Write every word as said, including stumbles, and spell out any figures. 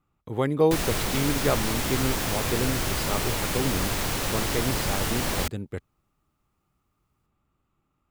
وۄں گوٚو، تشکیل یا ممکنہ معطلن حسابہٕ ہٮ۪کو نہٕ بۄنہٕ کنہِ سارنی عہدن پٮ۪ٹھ